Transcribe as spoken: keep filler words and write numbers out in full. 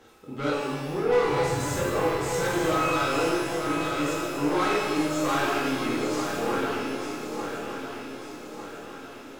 The war was centered which is right inside the U S border.